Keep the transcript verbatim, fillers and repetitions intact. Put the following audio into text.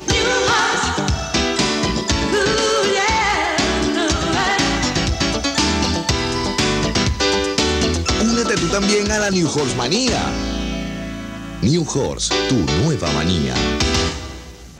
Únete tú también a la New Horse Manía. New Horse, tu nueva manía.